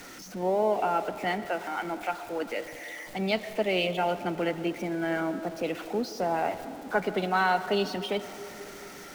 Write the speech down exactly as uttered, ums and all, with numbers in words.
большинство пациентов оно проходит. Некоторые жалуются на более длительную потерю вкуса. Как я понимаю, в конечном счете